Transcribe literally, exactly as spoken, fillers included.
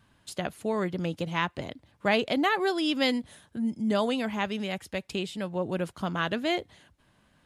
step forward to make it happen, right? And not really even knowing or having the expectation of what would have come out of it,